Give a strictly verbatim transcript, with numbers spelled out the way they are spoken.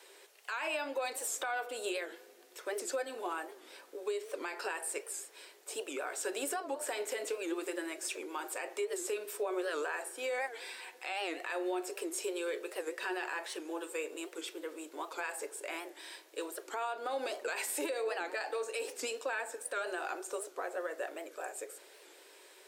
I am going to start off the year twenty twenty-one with my classics T B R. So these are books I intend to read within the next three months. I did the same formula last year and I want to continue it because it kind of actually motivated me and pushed me to read more classics, and it was a proud moment last year when I got those eighteen classics done. I'm still surprised I read that many classics.